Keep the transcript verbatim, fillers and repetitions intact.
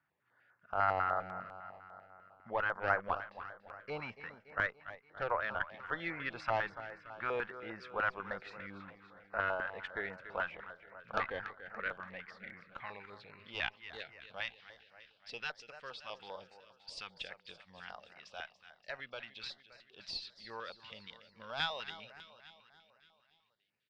um, whatever I want, anything, right? Total anarchy. For you, you decide good is whatever makes you uh, experience pleasure. Right? Okay. Whatever makes you carnalism. Yeah. Yeah. Right. So that's the first level of subjective morality. Is that everybody just it's your opinion. Morality